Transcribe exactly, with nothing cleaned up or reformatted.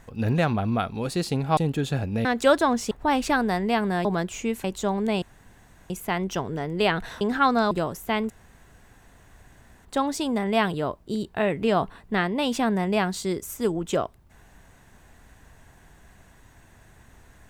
能量满满，某些型号现在就是很内。那九种型外向能量呢，我们区分中内三种能量型号呢，有三。中性能量有一二六，那内向能量是四五九。